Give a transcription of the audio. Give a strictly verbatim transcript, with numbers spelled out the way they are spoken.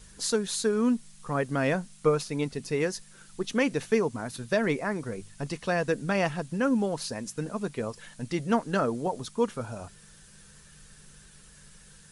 "So soon?" cried Maya, bursting into tears, which made the field mouse very angry and declared that Maya had no more sense than other girls and did not know what was good for her.